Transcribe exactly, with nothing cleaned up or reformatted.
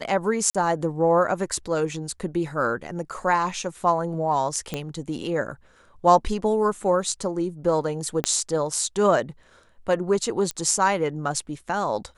On every side the roar of explosions could be heard, and the crash of falling walls came to the ear, while people were forced to leave buildings which still stood, but which it was decided must be felled.